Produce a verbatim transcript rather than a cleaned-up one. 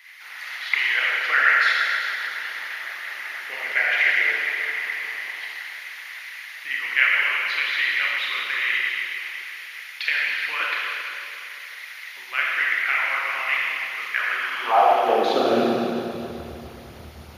Electric power line with L E D.